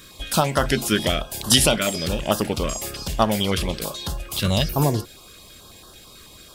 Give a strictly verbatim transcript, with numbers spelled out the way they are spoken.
感覚っつうか時差があるのね、あそことは奄美大島とは。じゃない？奄美